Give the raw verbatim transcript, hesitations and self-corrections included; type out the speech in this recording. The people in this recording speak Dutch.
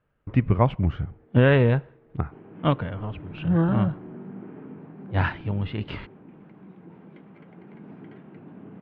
Type Rasmussen. Ja, ja. Nou. Oké, okay, Rasmussen. Ja. Oh. Ja, jongens, ik...